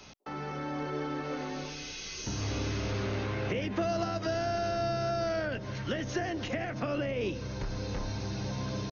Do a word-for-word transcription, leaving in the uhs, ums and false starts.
People of Earth, listen carefully!